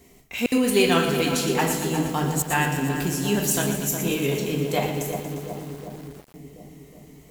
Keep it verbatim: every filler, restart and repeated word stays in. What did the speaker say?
Who was Leonardo da Vinci as you understand him? Because you have studied this period in depth.